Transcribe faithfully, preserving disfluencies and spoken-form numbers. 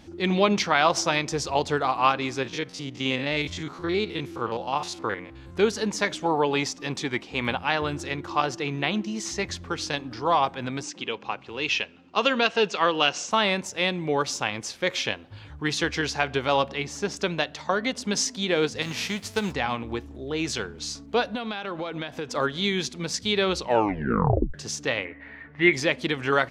In one trial, scientists altered Aades aegypti D N A to create infertile offspring. Those insects were released into the Cayman Islands and caused a ninety-six percent drop in the mosquito population. Other methods are less science and more science fiction. Researchers have developed a system that targets mosquitoes and shoots them down with lasers. But no matter what methods are used, mosquitoes are to stay. The executive director